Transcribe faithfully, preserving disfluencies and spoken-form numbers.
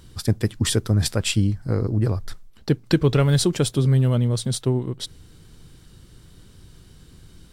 vlastně teď už se to nestačí uh, udělat. Ty, ty potraviny jsou často zmiňované vlastně s tou